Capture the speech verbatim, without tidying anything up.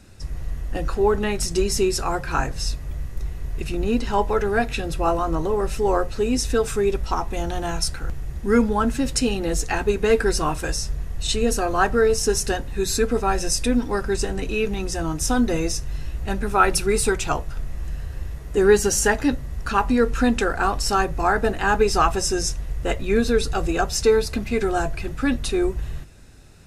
and coordinates D C's archives. If you need help or directions while on the lower floor, please feel free to pop in and ask her. Room one fifteen is Abby Baker's office. She is our library assistant who supervises student workers in the evenings and on Sundays and provides research help. There is a second copier printer outside Barb and Abby's offices that users of the upstairs computer lab can print to